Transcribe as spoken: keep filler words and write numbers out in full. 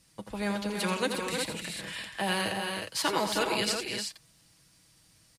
opowiem o tym, gdzie można kupić książkę. Sam autor jest, jest